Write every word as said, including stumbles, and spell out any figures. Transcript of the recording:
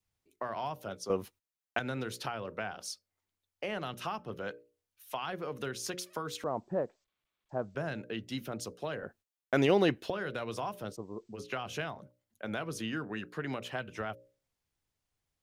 are offensive, and then there's Tyler Bass. And on top of it, five of their six first-round picks have been a defensive player. And the only player that was offensive was Josh Allen. And that was a year where you pretty much had to draft